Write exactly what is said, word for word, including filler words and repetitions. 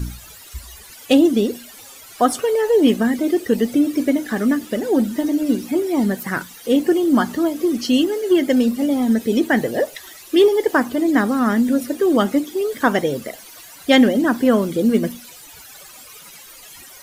එහිදී ඔස්ට්‍රේලියාවේ විවාදයට තුඩු දී තිබෙන කරුණක් වන උද්ගමනයේ ඉහළ යෑම සහ ඒ තුලින් මතුව ඇති ජීවන වියදම ඉහළ යෑම පිළිබඳව මීළඟට පත්වන නව ආණ්ඩුව සතු වගකීම් කවරේද යනුවෙන් අපි ඔවුන්ගෙන් විමසමු.